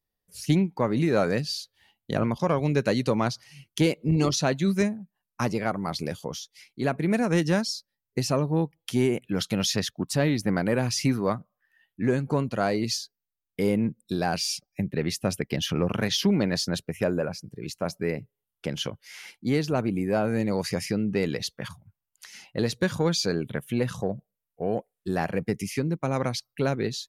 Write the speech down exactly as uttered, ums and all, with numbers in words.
cinco habilidades y a lo mejor algún detallito más que nos ayude a llegar más lejos. Y la primera de ellas es algo que los que nos escucháis de manera asidua lo encontráis en las entrevistas de Kenso, los resúmenes en especial de las entrevistas de Kenso, y es la habilidad de negociación del espejo. El espejo es el reflejo o la repetición de palabras claves